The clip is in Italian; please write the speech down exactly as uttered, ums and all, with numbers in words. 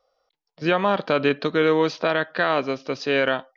Zia Marta ha detto che devo stare a casa stasera.